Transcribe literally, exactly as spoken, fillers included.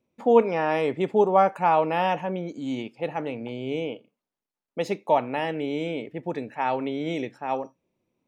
พูดไง พี่พูดว่าคราวหน้าถ้ามีอีกให้ทำอย่างนี้ ไม่ใช่ก่อนหน้านี้ พี่พูดถึงคราวนี้หรือคราว